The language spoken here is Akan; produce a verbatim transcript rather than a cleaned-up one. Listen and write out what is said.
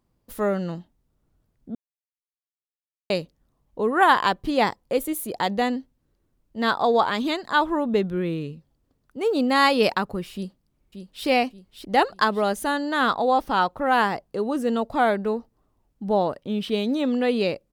for no. Be owura apia esisi adan na owo ahen ahoro bebree. Ne nyinaa ye akohwi. Hwe dam abrosan na owo fa akora a ewuzi no kwardo bo nhwenyim no ye